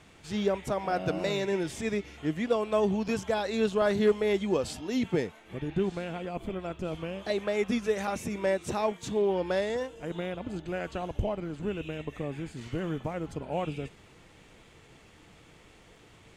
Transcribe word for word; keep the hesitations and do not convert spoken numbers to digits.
G, I'm talking about the man in the city. If you don't know who this guy is right here, man, you are sleeping. What they do, man? How y'all feeling out there, man? Hey, man, D J Hossie, man, talk to him, man. Hey, man, I'm just glad y'all a part of this, really, man, because this is very vital to the artists that's